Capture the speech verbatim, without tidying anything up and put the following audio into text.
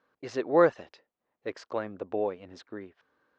"Is it worth it?" exclaimed the boy in his grief.